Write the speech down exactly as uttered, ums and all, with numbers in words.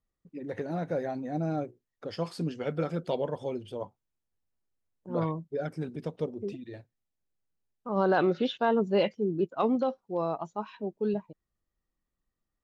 لكن انا ك... يعني انا كشخص مش بحب الاكل بتاع بره خالص بصراحه. بحب اه. اكل البيت اكتر بكتير يعني. اه لا، مفيش فعلا زي اكل البيت، انضف واصح وكل حاجه.